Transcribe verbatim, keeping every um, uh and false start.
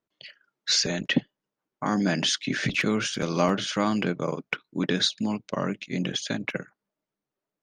Saint Armandsky features a large roundabout with a small park in the center.